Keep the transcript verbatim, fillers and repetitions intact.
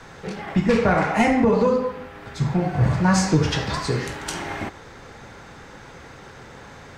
Бидний байгаа ам болоод зөвхөн Бурханаас өгч чадах зүйл.